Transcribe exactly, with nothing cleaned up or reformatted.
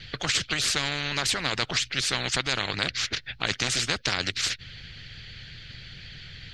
da Constituição Nacional, da Constituição Federal, né? Aí tem esses detalhes.